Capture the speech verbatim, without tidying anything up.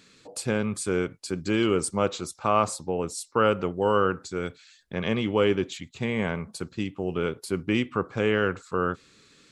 tend to to do as much as possible is spread the word to in any way that you can to people to to be prepared for